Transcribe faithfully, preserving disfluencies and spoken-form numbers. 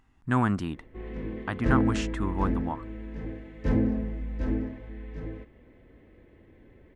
No, indeed. I do not wish to avoid the walk.